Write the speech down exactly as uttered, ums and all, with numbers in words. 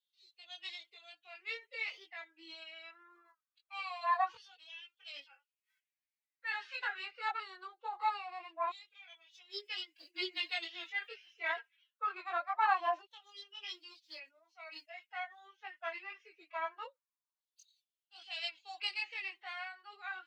sistemas de gestión actualmente y también eh, hago asesoría de empresas. Pero sí, también estoy aprendiendo un poco de, de lenguaje de programación y de, de inteligencia artificial, porque creo que para allá se está moviendo la industria, ¿no? O sea, ahorita estamos, se está diversificando, o sea, el enfoque que se le está dando a,